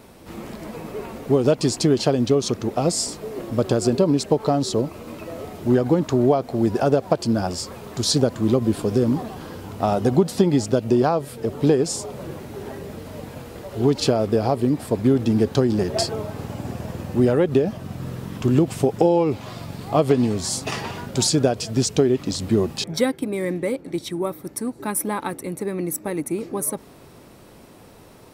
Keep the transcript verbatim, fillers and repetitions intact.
Well, that is still a challenge also to us, but as Entebbe Municipal Council, we are going to work with other partners to see that we lobby for them. Uh, the good thing is that they have a place which uh, they're having for building a toilet. We are ready to look for all avenues to see that this toilet is built. Jackie Mirembe, the Chiwafutu councillor at Entebbe Municipality, was